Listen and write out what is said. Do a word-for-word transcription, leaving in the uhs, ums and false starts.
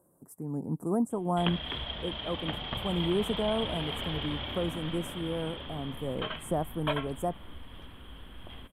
extremely influential one. It opened twenty years ago, and it's going to be closing this year, and the chef, Rene Redzepi,